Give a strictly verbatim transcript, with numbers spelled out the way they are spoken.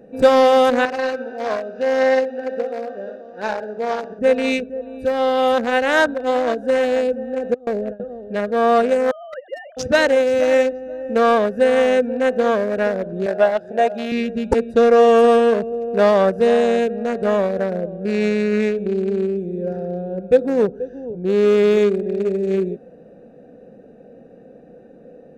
تا هم عازم ندارم ارباب دلی، تا هرم عازم ندارم نوای بره نازم ندارم. یه وقت نگی دیگه تو رو لازم ندارم. میمیرم بگو میمیرم.